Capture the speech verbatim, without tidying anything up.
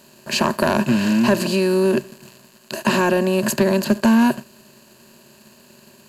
chakra. Mm-hmm. Have you had any experience with that?